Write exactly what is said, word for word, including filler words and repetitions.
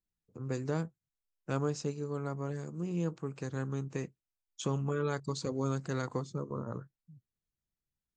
En verdad, dame seguir con la pareja mía porque realmente son más las cosas buenas que las cosas malas.